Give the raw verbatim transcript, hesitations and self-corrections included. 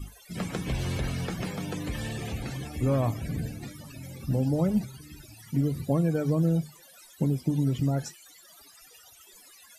So, moin moin, liebe Freunde der Sonne und des guten Geschmacks.